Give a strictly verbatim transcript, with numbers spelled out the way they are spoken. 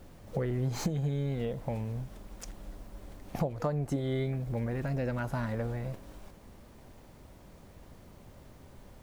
โอ้ยพี่ผมผมโทษจริงผมไม่ได้ตั้งใจจะมาสายเลย